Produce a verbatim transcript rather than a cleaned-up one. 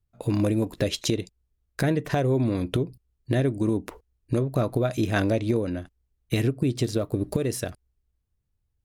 omu muringo gutahikire kandi tihariho omuntu nari gurupu n'obu kwakuba ihanga ryona erikwikirizibwa kubikoresa